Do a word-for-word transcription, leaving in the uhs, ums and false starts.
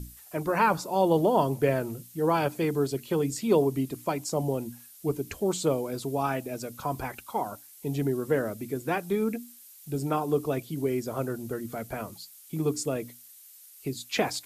and perhaps all along, Ben, Uriah Faber's Achilles heel would be to fight someone with a torso as wide as a compact car in Jimmy Rivera, because that dude does not look like he weighs one hundred thirty-five pounds. He looks like his chest